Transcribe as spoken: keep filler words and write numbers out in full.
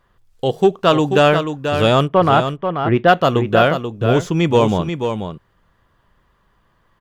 Ashok Talukdar, Jayanta Nath, Rita Talukdar, Mousumi Barman.